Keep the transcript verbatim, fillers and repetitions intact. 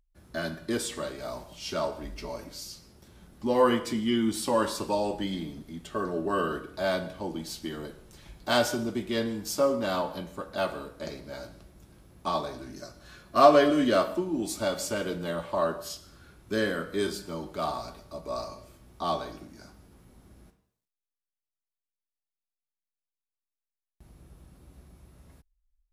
and Israel shall rejoice. Glory to you, source of all being, eternal Word and Holy Spirit, as in the beginning, so now, and forever. Amen. Alleluia. Alleluia. Fools have said in their hearts, there is no God above. Alleluia.